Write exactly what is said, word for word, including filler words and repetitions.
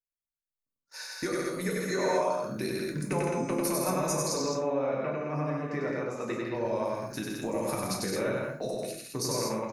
Ja, ja, ja det, de, de sa samma sak som de, var, de, de hade noterat att Stadik var typ våra stjärnspelare, och då sa de